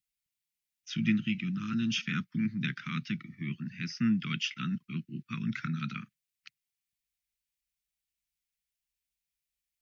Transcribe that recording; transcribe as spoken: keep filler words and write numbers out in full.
Zu den regionalen Schwerpunkten der Karte gehören Hessen, Deutschland, Europa und Kanada.